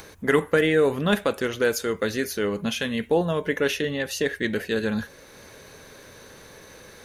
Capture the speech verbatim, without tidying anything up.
Группа Рио вновь подтверждает свою позицию в отношении полного прекращения всех видов ядерных